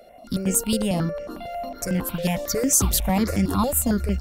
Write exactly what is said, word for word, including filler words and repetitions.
in this video. Do not forget to subscribe and also click